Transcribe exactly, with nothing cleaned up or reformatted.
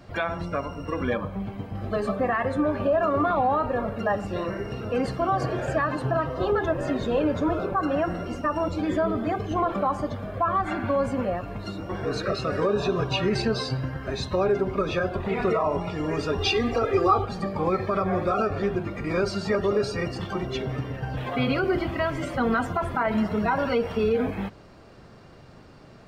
O carro estava com problema. Dois operários morreram numa obra no Pilarzinho. Eles foram asfixiados pela queima de oxigênio de um equipamento que estavam utilizando dentro de uma fossa de quase doze metros. Os Caçadores de Notícias, a história de um projeto cultural que usa tinta e lápis de cor para mudar a vida de crianças e adolescentes de Curitiba. Período de transição nas pastagens do gado leiteiro.